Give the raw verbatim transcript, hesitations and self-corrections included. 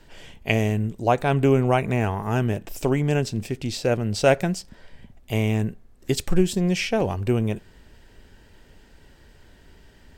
And like I'm doing right now, I'm at three minutes and fifty-seven seconds, and it's producing this show. I'm doing it